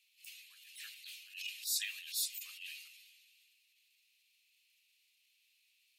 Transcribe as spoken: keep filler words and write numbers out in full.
were determined to punish Salius for leading them.